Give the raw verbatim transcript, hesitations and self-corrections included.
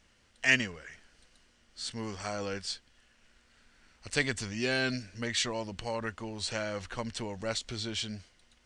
Anyway, smooth highlights. I'll take it to the end, make sure all the particles have come to a rest position.